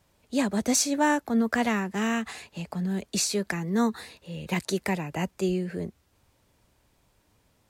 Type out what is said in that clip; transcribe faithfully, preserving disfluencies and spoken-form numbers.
いや、私はこのカラーが、えー、このいっしゅうかんの、えー、ラッキーカラーだっていうふう